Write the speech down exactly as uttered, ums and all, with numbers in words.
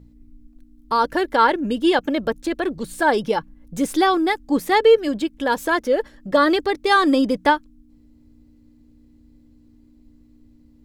आखरकार मिगी अपने बच्चे पर गुस्सा आई गेआ जिसलै उ'न्नै कुसै बी म्यूजिक क्लासा च गाने पर ध्यान नेईं दित्ता।